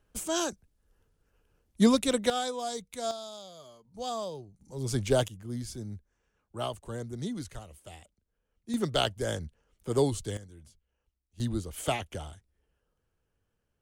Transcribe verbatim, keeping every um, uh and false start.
fat. You look at a guy like, uh, well, I was going to say Jackie Gleason, Ralph Cramden. He was kind of fat. Even back then, for those standards, he was a fat guy.